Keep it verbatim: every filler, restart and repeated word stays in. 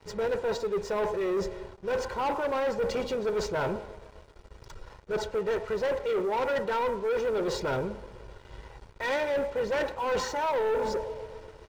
it's manifested itself is, let's compromise the teachings of Islam, let's pre- present a watered down version of Islam, and present ourselves